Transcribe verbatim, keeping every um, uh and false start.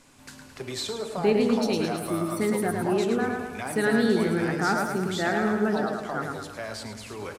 Devi licenzi, senza aprirla, se la mise nella cassa interna della giacca.